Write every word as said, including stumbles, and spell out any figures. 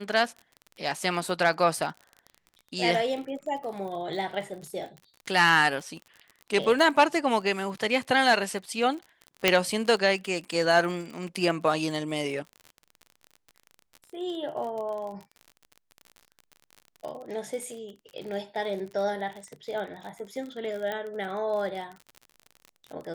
nosotras eh, hacemos otra cosa. Y claro, de... ahí empieza como la recepción. Claro, sí. Que sí. Por una parte como que me gustaría estar en la recepción, pero siento que hay que, que dar un, un tiempo ahí en el medio. Sí, o... o no sé si no estar en toda la recepción. La recepción suele durar una hora. Como que